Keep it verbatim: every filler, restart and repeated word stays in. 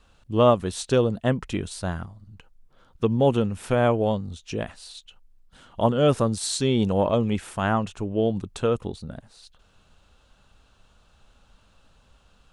Love is still an emptier sound, the modern fair one's jest, on earth unseen or only found to warm the turtle's nest.